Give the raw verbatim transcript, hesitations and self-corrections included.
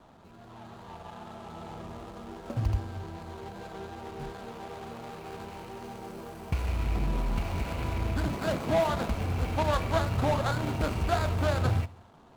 This one is for Franco Elisa Stanton.